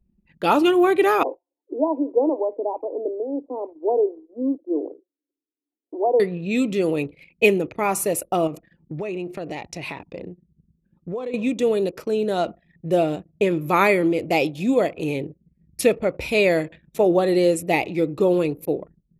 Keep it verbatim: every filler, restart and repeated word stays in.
God's going to work it out. Yeah, he's going to work it out. But in the meantime, what are you doing? What are you doing in the process of waiting for that to happen? What are you doing to clean up the environment that you are in to prepare for what it is that you're going for?